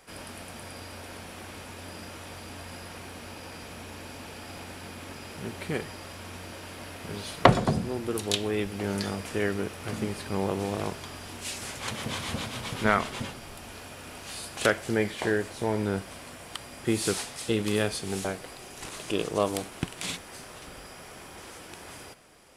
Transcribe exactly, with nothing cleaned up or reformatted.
Okay. There's, there's a little bit of a wave going out there, but I think it's going to level out. Now, check to make sure it's on the piece of A B S in the back to get it level.